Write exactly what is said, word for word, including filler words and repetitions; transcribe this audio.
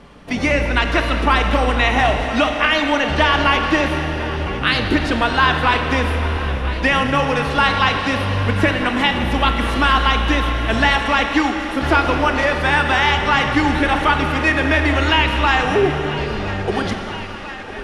For years and I guess I'm probably going to hell. Look, I ain't wanna die like this. I ain't picture my life like this. They don't know what it's like like this. Pretending I'm happy so I can smile like this and laugh like you. Sometimes I wonder if I ever act like you. Can I finally fit in and maybe relax like, ooh? Or would you